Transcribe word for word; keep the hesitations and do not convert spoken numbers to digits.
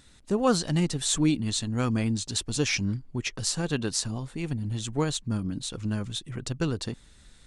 There was a native sweetness in Romaine's disposition which asserted itself even in his worst moments of nervous irritability.